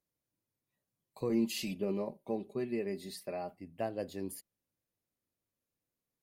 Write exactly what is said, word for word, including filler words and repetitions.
Coincidono con quelli registrati dall'Agenzia